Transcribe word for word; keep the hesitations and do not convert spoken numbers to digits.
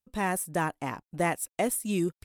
Pass dot app. That's S U